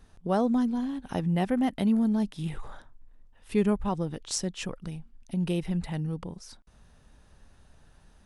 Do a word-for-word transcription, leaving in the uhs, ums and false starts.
"Well, my lad, I've never met anyone like you," Fyodor Pavlovitch said shortly, and gave him ten rubles.